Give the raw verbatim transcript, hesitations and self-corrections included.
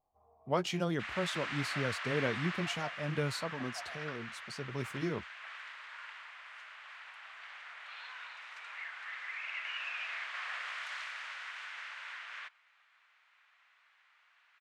Once you know your personal E C S data, you can shop endo supplements tailored specifically for you.